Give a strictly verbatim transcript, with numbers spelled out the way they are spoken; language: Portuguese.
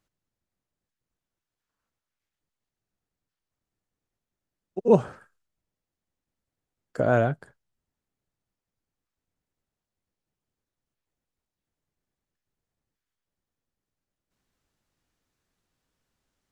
Pô, caraca.